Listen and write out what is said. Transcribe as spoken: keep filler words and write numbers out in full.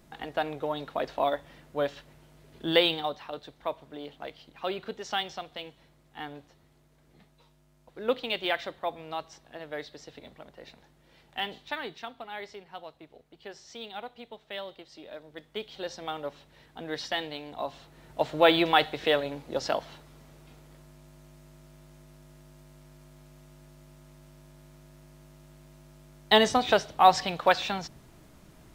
and then going quite far with laying out how to properly, like how you could design something and looking at the actual problem, not at a very specific implementation. And generally jump on I R C and help out people, because seeing other people fail gives you a ridiculous amount of understanding of, of where you might be failing yourself. And it's not just asking questions.